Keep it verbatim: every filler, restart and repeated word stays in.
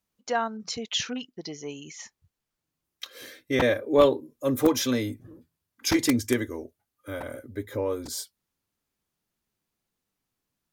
done to treat the disease? Yeah, well, unfortunately, treating's difficult uh, because